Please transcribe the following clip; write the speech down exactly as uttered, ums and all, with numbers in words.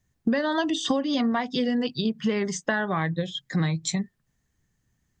Ben ona bir sorayım. Belki elinde iyi playlistler vardır kına için.